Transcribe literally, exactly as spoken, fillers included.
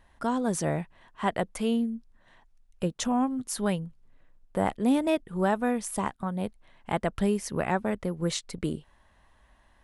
Gallagher had obtained a charmed swing that landed whoever sat on it at the place wherever they wished to be.